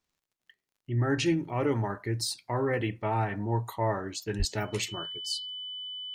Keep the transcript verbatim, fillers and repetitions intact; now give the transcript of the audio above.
Emerging auto markets already buy more cars than established markets.